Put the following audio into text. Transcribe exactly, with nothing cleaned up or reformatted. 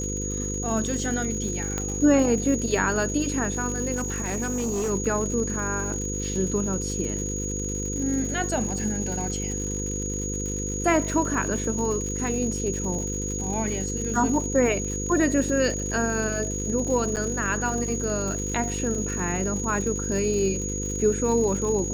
哦，就相当于抵押了。对，就抵押了。地产上的那个牌上面也有标注它值多少钱。嗯，那怎么才能得到钱？在抽卡的时候看运气抽。哦，也是就是。然后对，或者就是呃，如果能拿到那个 action 牌的话，就可以，比如说我说我